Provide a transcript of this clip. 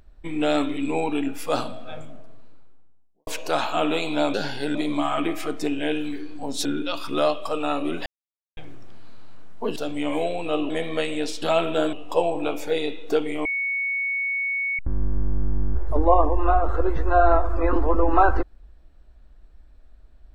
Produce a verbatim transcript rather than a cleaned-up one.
بنور الفهم وافتح علينا سهل بمعرفة العلم وسل أخلاقنا بالحلم واجتمعون ممن يستعلم القول فيتبعون. اللهم أخرجنا من ظلمات